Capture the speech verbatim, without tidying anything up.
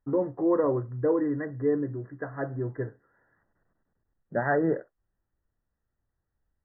عندهم كوره والدوري هناك جامد وفي تحدي وكده. ده حقيقة.